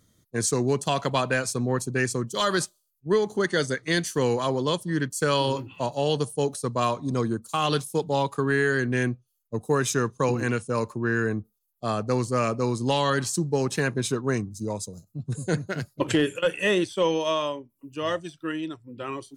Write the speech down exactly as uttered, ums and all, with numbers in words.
And so we'll talk about that some more today. So Jarvis, real quick as an intro, I would love for you to tell uh, all the folks about, you know, your college football career and then, of course, your pro N F L career and uh, those uh, those large Super Bowl championship rings you also have. Okay. Uh, hey, so uh, I'm Jarvis Green. I'm from Donaldson,